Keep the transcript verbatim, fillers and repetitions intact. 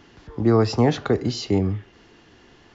белоснежка и семь